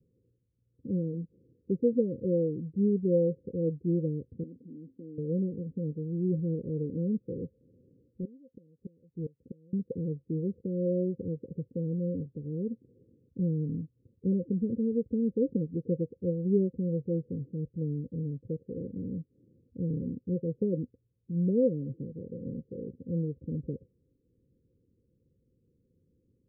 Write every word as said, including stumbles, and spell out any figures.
Um, this isn't a do this or do that podcast. We're not going to have you have all the answers. We just want to talk with you as friends, as Jesus followers, as a family of God. Um, and it's important to have these conversations because it's a real conversation happening in our culture right now. Um, like I said, no one has all the answers in these contexts.